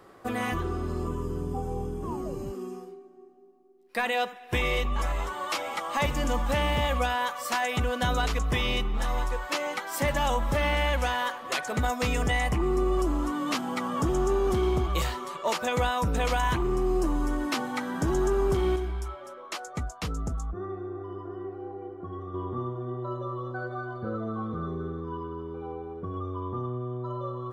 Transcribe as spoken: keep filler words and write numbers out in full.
가렵빛 하이든 오페라 사이로 나와 그 빛 세다 오페라 날 것만 리오넷 오페라 오페라